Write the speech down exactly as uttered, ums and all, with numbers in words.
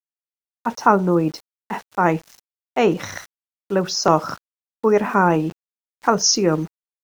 Atalnwyd, effaith, eich, glywsoch, hwyrhau, calsiwm.